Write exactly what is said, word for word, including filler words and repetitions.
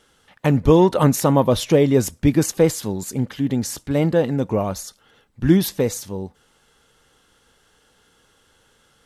and build on some of Australia's biggest festivals, including Splendour in the Grass, Blues Festival,